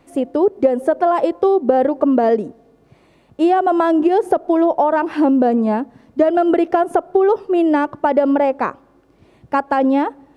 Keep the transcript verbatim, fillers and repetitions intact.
situ dan setelah itu baru kembali. Ia memanggil sepuluh orang hambanya dan memberikan sepuluh mina kepada mereka. Katanya,